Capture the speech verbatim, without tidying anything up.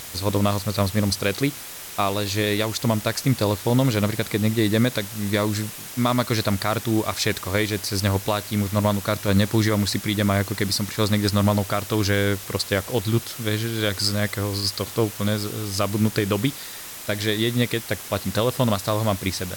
zhodou náhod sme tam s Mírom stretli, ale že ja už to mám tak s tým telefónom, že napríklad keď niekde ideme, tak ja už mám akože tam kartu a všetko, hej, že cez neho platím už normálnu kartu a nepoužívam, už si prídem aj ako keby som prišiel z niekde s normálnou kartou, že proste jak odľud, vieš, že jak z nejakého z tohto úplne zabudnutej doby. Takže jedine keď tak platím telefónom a stále ho mám pri sebe.